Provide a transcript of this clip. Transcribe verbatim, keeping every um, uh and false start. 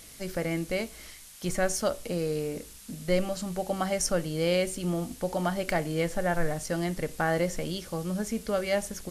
diferente, quizás eh, demos un poco más de solidez y un poco más de calidez a la relación entre padres e hijos. No sé si tú habías escuchado